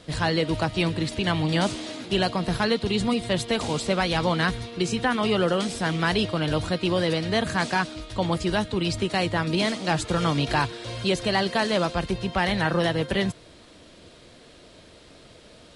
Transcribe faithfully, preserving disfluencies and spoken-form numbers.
concejal de Educación Cristina Muñoz y la concejal de Turismo y Festejos Eva Yabona visitan hoy Olorón San Mari con el objetivo de vender Jaca como ciudad turística y también gastronómica. Y es que el alcalde va a participar en la rueda de prensa